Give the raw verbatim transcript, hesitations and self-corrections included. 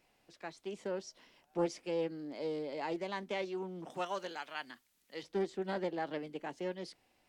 Los castizos, pues que eh, ahí delante hay un juego de la rana. Esto es una de las reivindicaciones